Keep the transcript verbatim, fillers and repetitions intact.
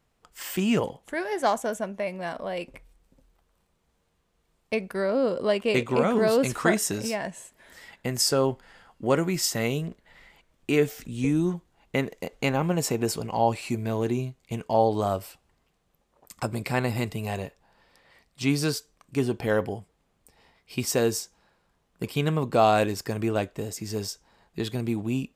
feel. Fruit is also something that like it grows, like it, it grows, it grows increases. For, yes. And so what are we saying? If you, and, and I'm going to say this in all humility, in all love. I've been kind of hinting at it. Jesus gives a parable. He says, the kingdom of God is going to be like this. He says, there's going to be wheat